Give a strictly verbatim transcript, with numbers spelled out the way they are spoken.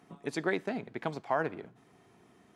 it's a great thing. It becomes a part of you.